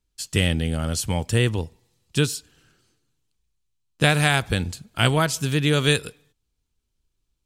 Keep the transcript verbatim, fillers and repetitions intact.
standing on a small table. Just, that happened. I watched the video of it